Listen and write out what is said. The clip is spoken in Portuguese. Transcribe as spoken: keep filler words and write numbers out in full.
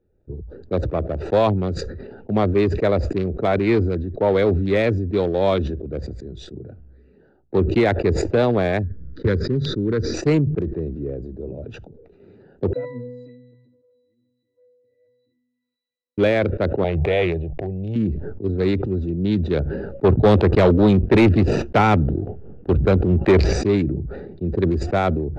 das plataformas, uma vez que elas tenham clareza de qual é o viés ideológico dessa censura. Porque a questão é que a censura sempre tem viés ideológico. No caso, alerta com a ideia de punir os veículos de mídia por conta que algum entrevistado, portanto um terceiro entrevistado,